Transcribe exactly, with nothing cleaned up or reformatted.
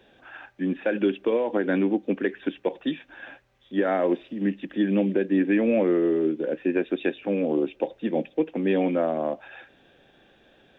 d'une salle de sport et d'un nouveau complexe sportif qui a aussi multiplié le nombre d'adhésions euh, à ces associations euh, sportives, entre autres, mais on a